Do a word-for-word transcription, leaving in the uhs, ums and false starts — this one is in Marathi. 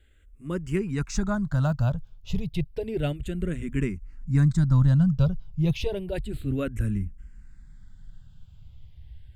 मध्ये यक्षगान कलाकार श्री चित्तनी रामचंद्र हेगडे यांच्या दौऱ्यानंतर यक्षरंगाची सुरुवात झाली.